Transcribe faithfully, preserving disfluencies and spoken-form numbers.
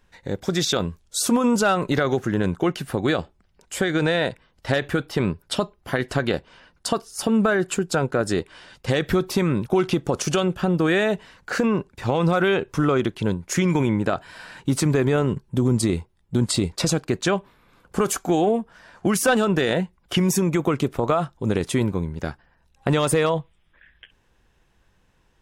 포지션 수문장이라고 불리는 골키퍼고요. 최근에 대표팀 첫 발탁에 첫 선발 출장까지 대표팀 골키퍼 주전 판도에 큰 변화를 불러일으키는 주인공입니다. 이쯤 되면 누군지 눈치 채셨겠죠? 프로축구 울산 현대의 김승규 골키퍼가 오늘의 주인공입니다. 안녕하세요.